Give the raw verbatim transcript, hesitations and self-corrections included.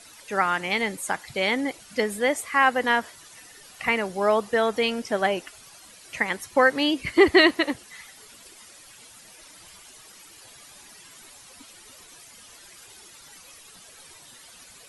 drawn in and sucked in. Does this have enough kind of world building to like transport me?